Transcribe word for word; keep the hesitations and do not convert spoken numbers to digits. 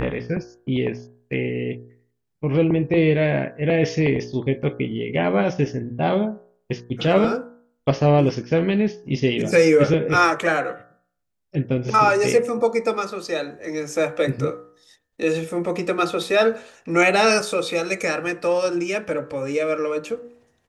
intereses y este, pues realmente era, era ese sujeto que llegaba, se sentaba, escuchaba, Ajá. pasaba los exámenes y se Y iba. se iba. Eso es, Ah, claro. entonces, No, yo sí fui un este, poquito más social en ese ujú, aspecto. Yo sí fui un poquito más social. No era social de quedarme todo el día, pero podía haberlo hecho.